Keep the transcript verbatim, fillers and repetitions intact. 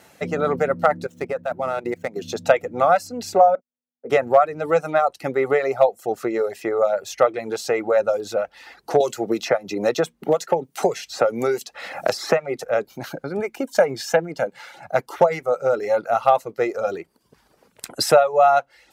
Take a little bit of practice to get that one under your fingers. Just take it nice and slow. Again, writing the rhythm out can be really helpful for you if you are struggling to see where those uh, chords will be changing. They're just what's called pushed, so moved a semi, uh, I keep saying semitone, a quaver early, a, a half a beat early. So uh,